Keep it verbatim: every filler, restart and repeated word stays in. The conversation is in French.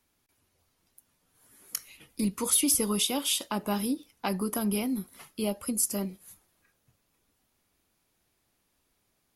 Il poursuit ses recherches à Paris, à Göttingen et à Princeton.